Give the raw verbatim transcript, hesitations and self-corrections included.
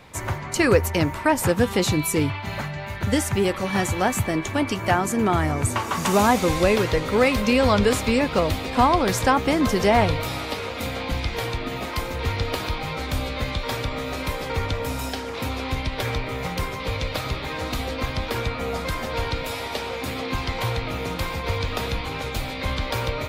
to its impressive efficiency. This vehicle has less than twenty thousand miles. Drive away with a great deal on this vehicle. Call or stop in today.